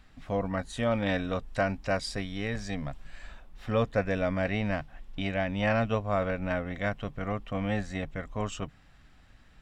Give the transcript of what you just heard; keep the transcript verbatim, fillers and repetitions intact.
formazione l'ottantaseiesima flotta della Marina iraniana dopo aver navigato per otto mesi e percorso